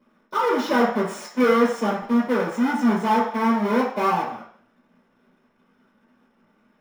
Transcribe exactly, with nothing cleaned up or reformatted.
I wish I could scare some people as easy as I can your father.